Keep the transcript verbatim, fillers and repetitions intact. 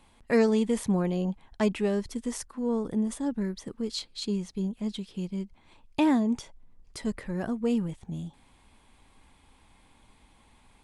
Early this morning, I drove to the school in the suburbs at which she is being educated and took her away with me.